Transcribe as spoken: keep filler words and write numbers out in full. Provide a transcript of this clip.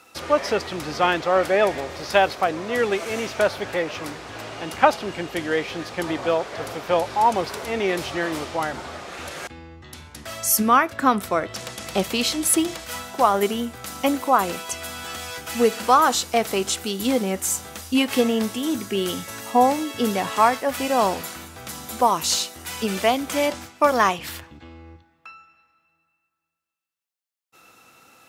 Split system designs are available to satisfy nearly any specification, and custom configurations can be built to fulfill almost any engineering requirement. Smart comfort, efficiency, quality, and quiet. With Bosch F H P units, you can indeed be home in the heart of it all. Bosch, invented for life.